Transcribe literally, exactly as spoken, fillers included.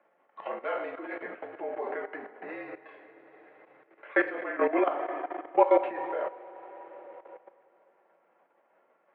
ก่อนหน้านี้ก็ยังเห็นทำตัวปกติดีใครจะไม่รู้ล่ะว่าเขาคิดแบบ